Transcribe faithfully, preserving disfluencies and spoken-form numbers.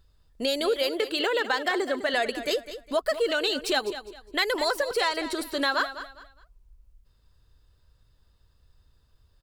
నేను రెండు కిలోల బంగాళదుంపలు అడిగితే ఒక కిలోనే ఇచ్చావు. నన్ను మోసం చేయాలని చూస్తున్నావా?